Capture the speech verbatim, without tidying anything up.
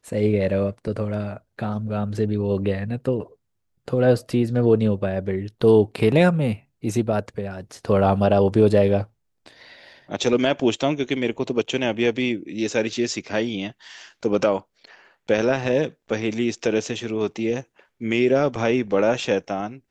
सही कह रहे हो, अब तो थोड़ा काम काम से भी वो हो गया है ना, तो थोड़ा उस चीज़ में वो नहीं हो पाया बिल्ड। तो खेलें हमें इसी बात पे आज, थोड़ा हमारा वो भी हो जाएगा। हाँ चलो मैं पूछता हूँ, क्योंकि मेरे को तो बच्चों ने अभी अभी ये सारी चीजें सिखाई ही हैं। तो बताओ। पहला है, पहेली इस तरह से शुरू होती है। मेरा भाई बड़ा शैतान,